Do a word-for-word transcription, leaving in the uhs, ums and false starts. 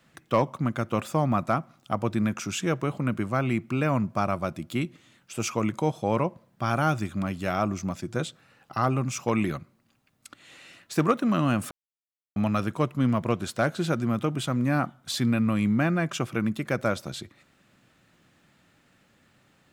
TikTok με κατορθώματα από την εξουσία που έχουν επιβάλει οι πλέον παραβατικοί στο σχολικό χώρο, παράδειγμα για άλλους μαθητές άλλων σχολείων. Στην πρώτη μου εμφάνιση, το μοναδικό τμήμα πρώτης τάξης αντιμετώπισα μια συνεννοημένα εξωφρενική κατάσταση.